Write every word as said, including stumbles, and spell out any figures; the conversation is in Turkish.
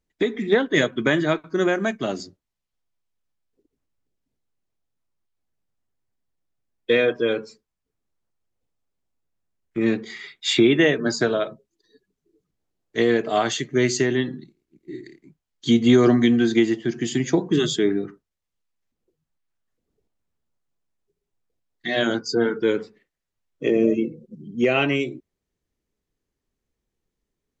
Pek güzel de yaptı. Bence hakkını vermek lazım. Evet, evet. Evet. Şeyi de mesela, evet, Aşık Veysel'in e, Gidiyorum Gündüz Gece türküsünü çok güzel söylüyor. Evet, evet, evet. Ee, yani